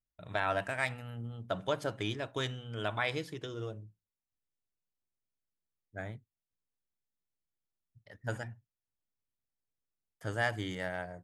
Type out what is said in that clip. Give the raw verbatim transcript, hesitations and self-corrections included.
Vào là các anh tẩm quất cho tí là quên là bay hết suy tư luôn. Đấy. thật ra thật ra thì à,